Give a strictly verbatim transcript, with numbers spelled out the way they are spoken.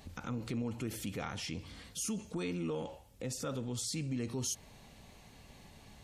anche molto efficaci. Su quello è stato possibile costruire